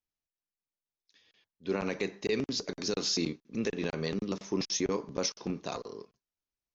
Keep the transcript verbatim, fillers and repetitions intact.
Durant aquest temps exercí interinament la funció vescomtal.